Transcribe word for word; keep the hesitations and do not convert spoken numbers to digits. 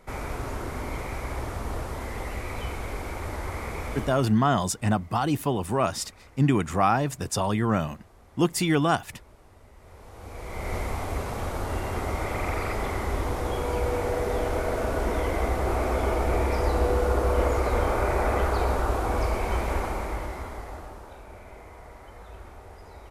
one hundred thousand miles and a body full of rust into a drive that's all your own. Look to your left.